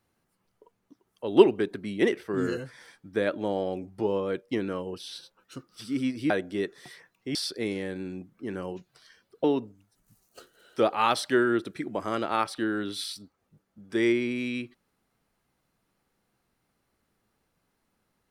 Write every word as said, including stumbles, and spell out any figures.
a little bit to be in it for yeah. that long, but you know, he he got to get he's and you know, oh, the Oscars, the people behind the Oscars, they